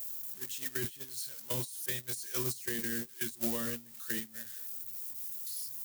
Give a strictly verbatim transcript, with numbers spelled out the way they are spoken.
Richie Rich's most famous illustrator is Warren Kramer.